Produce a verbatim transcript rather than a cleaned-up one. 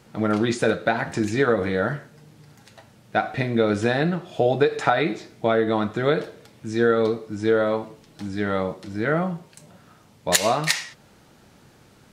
I'm going to reset it back to zero here. That pin goes in, hold it tight while you're going through it. Zero, zero, zero, zero. Voila.